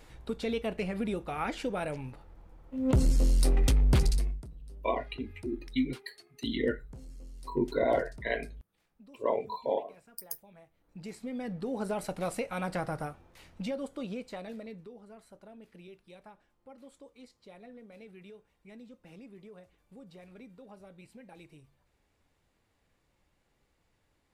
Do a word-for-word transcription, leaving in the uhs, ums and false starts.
तो चलिए करते हैं वीडियो का शुभारंभ। Barking food, elk, deer, cougar and pronghorn। ऐसा प्लेटफॉर्म है जिसमें मैं दो हज़ार सत्रह से आना चाहता था। जी हाँ दोस्तों, ये चैनल मैंने दो हज़ार सत्रह में क्रिएट किया था, पर दोस्तों इस चैनल में मैंने वीडियो यानी जो पहली वीडियो है वो जनवरी दो हज़ार बीस में डाली थी।